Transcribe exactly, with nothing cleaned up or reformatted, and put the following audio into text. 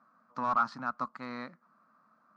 telur asin atau ke